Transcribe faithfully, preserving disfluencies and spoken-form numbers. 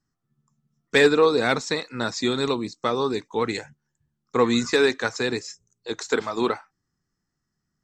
Pedro de Arce nació en el obispado de Coria, provincia de Cáceres, Extremadura.